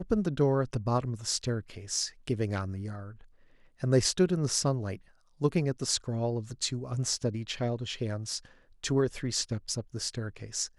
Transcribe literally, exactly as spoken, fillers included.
opened the door at the bottom of the staircase, giving on the yard, and they stood in the sunlight, looking at the scrawl of the two unsteady childish hands two or three steps up the staircase.